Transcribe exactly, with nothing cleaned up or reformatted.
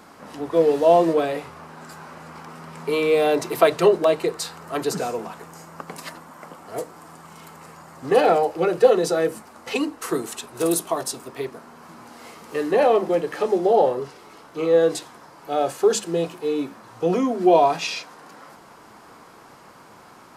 will go a long way. And if I don't like it, I'm just out of luck. All right. Now, what I've done is I've paint-proofed those parts of the paper. And now I'm going to come along and uh, first make a blue wash